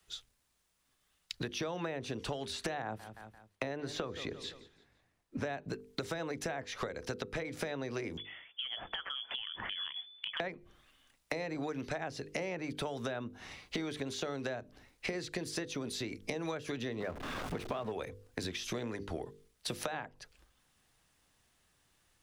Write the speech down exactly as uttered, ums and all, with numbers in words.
The Cho Mansion told staff and associates that the, the family tax credit, that the paid family leave, okay, and he wouldn't pass it. And he told them he was concerned that his constituency in West Virginia, which, by the way, is extremely poor, it's a fact,